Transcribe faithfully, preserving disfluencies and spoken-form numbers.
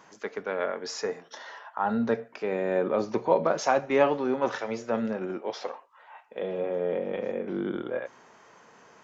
ده كده بالساهل. عندك آه، الأصدقاء بقى ساعات بياخدوا يوم الخميس ده من الأسرة. آه،